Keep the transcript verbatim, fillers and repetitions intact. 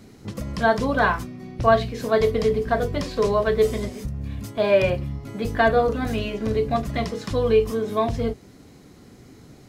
para durar. Eu acho que isso vai depender de cada pessoa, vai depender de, é, de cada organismo, de quanto tempo os folículos vão se